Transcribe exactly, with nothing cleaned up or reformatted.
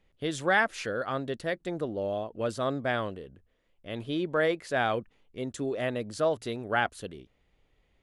His rapture on detecting the law was unbounded, and he breaks out into an exulting rhapsody.